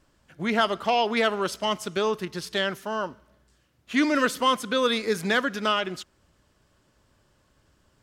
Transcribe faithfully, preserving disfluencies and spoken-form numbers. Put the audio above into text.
We have a call, we have a responsibility to stand firm. Human responsibility is never denied in Scripture.